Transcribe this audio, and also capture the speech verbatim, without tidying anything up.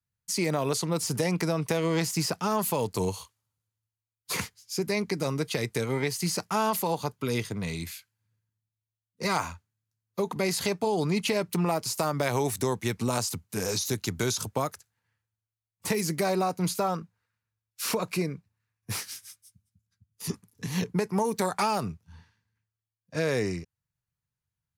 en alles, omdat ze denken dan terroristische aanval, toch? Ze denken dan dat jij terroristische aanval gaat plegen, neef. Ja, ook bij Schiphol. Niet je hebt hem laten staan bij Hoofddorp, je hebt het laatste uh, stukje bus gepakt. Deze guy laat hem staan. Fucking... met motor aan. Hey.